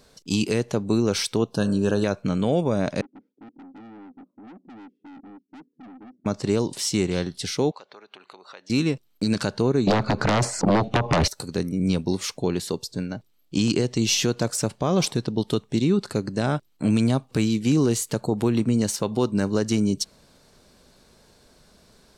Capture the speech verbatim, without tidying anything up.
И это было что-то невероятно новое. Смотрел все реалити-шоу, которые только выходили, и на которые я как раз мог попасть, когда не был в школе, собственно. И это еще так совпало, что это был тот период, когда у меня появилось такое более-менее свободное владение